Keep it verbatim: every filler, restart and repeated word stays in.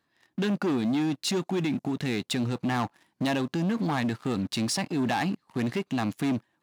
Đơn cử như chưa quy định cụ thể trường hợp nào nhà đầu tư nước ngoài được hưởng chính sách ưu đãi, khuyến khích làm phim